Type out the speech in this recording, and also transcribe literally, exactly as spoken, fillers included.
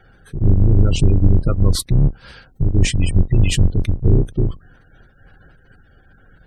w naszym regionie tarnowskim. Zgłosiliśmy pięćdziesiąt takich projektów.